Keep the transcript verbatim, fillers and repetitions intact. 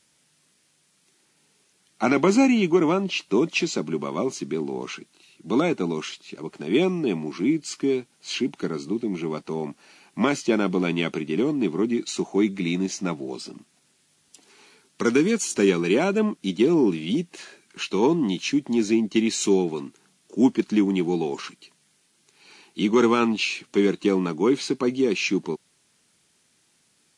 А на базаре Егор Иванович тотчас облюбовал себе лошадь. Была эта лошадь обыкновенная, мужицкая, с шибко раздутым животом. Масти она была неопределенной, вроде сухой глины с навозом. Продавец стоял рядом и делал вид, что он ничуть не заинтересован, купит ли у него лошадь. Егор Иванович повертел ногой в сапоге, ощупал.